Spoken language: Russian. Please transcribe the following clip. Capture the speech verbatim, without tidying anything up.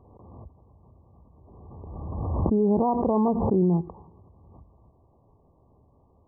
Игра про машинок.